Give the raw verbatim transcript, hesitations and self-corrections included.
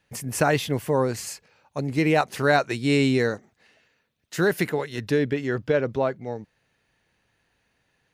sensational for us on Giddy Up throughout the year. You're terrific at what you do, but you're a better bloke more